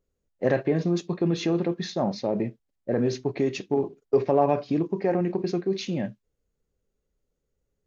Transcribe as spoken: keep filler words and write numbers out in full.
Era apenas mesmo porque eu não tinha outra opção, sabe? Era mesmo porque, tipo, eu falava aquilo porque era a única opção que eu tinha.